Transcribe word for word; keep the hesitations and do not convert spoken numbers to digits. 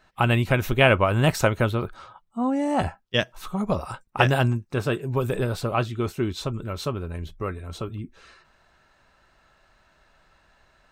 and then you kind of forget about it. And the next time it comes up, oh yeah, yeah, I forgot about that. Yeah. And and there's like, so as you go through, some you know, some of the names are brilliant. So you,